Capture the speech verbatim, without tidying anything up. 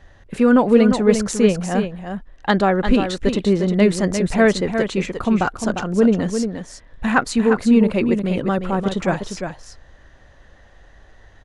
If you are not willing to risk seeing her, and I repeat that it is in no sense imperative that you should combat such unwillingness, perhaps you will communicate with me at my private address.